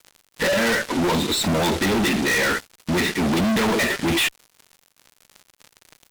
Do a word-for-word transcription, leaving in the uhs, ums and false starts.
There was a small building there, with a window at which